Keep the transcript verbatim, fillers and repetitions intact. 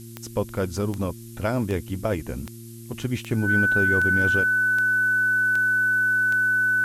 spotkać zarówno Trump, jak i Biden. Oczywiście mówimy tutaj o wymiarze